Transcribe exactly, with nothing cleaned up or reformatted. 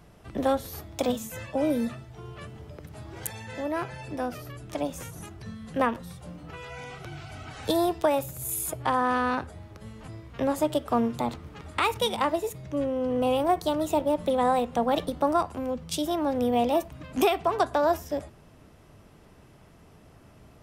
dos, tres. Uy. uno, dos, tres. Vamos. Y pues uh, no sé qué contar. Ah, es que a veces mmm, me vengo aquí a mi servidor privado de Tower y pongo muchísimos niveles. Pongo todos